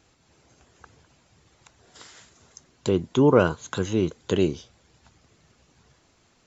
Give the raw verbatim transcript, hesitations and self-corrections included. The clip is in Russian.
ты дура скажи три